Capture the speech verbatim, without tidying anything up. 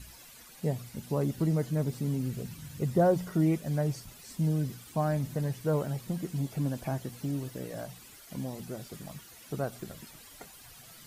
Yeah, that's why you pretty much never see me use it. It does create a nice, smooth, fine finish though, and I think it may come in a pack or two with a, uh, a more aggressive one. So that's good.